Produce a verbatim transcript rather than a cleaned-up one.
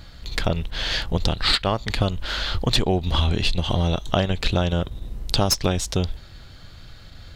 kann und dann starten kann. Und hier oben habe ich noch einmal eine kleine Taskleiste,